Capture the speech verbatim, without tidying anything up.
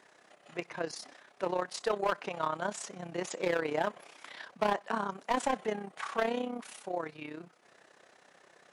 because the Lord's still working on us in this area. But um, as I've been praying for you,